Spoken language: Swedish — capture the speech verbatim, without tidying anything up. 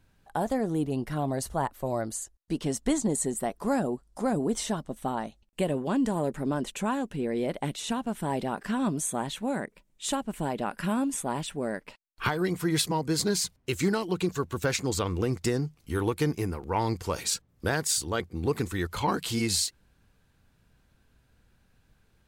other leading commerce platforms. Because businesses that grow, grow with Shopify. Get a one dollar per month trial period at shopify.com slash work. Shopify.com slash work. Hiring for your small business? If you're not looking for professionals on LinkedIn, you're looking in the wrong place. That's like looking for your car keys